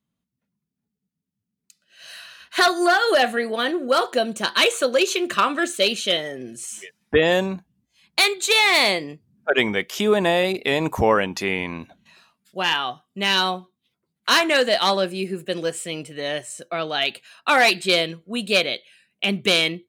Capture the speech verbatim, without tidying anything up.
Hello, everyone. Welcome to Isolation Conversations. Ben and Jen. Putting the Q and A in quarantine. Wow. Now, I know that all of you who've been listening to this are like, all right, Jen, we get it. And Ben,